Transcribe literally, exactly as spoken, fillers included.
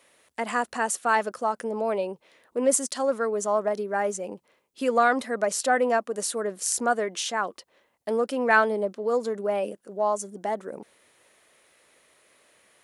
At half past five o'clock in the morning, when Missus Tulliver was already rising, he alarmed her by starting up with a sort of smothered shout, and looking round in a bewildered way at the walls of the bedroom.